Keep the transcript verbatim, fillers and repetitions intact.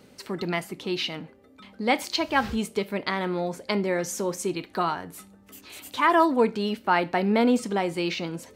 for domestication. Let's check out these different animals and their associated gods. Cattle were deified by many civilizations,